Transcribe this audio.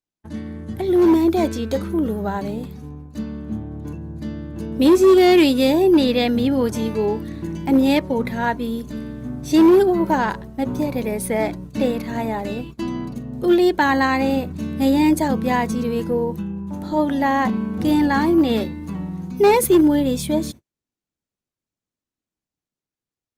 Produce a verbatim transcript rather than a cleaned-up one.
အလူမန်းတက်ကြီးတစ်ခုလိုပါပဲမင်းစည်းကဲတွေရဲနေတဲ့မီးဖိုကြီးကိုအမြဲပို့ထားပြီးရင်မီးအိုးကမပြတ်တဲ့ဆက်တည်ထားရတယ်ဦးလေးပါလာတဲ့ငရမ်းကြောက်ပြကြီးတွေကိုဖုတ်လိုက်ကင်လိုက်နဲ့နှဲစီမွေးတွေရွှဲ